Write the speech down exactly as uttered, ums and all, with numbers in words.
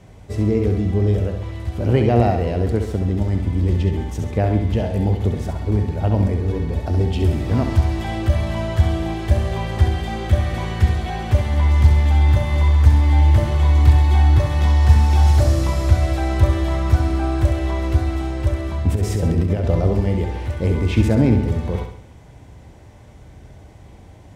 Il desiderio di voler regalare alle persone dei momenti di leggerezza, perché la vita già è molto pesante, quindi la commedia dovrebbe alleggerire, no? Un festival dedicato alla commedia è decisamente importante.